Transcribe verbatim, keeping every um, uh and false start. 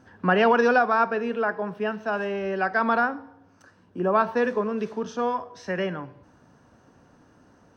María Guardiola va a pedir la confianza de la Cámara y lo va a hacer con un discurso sereno.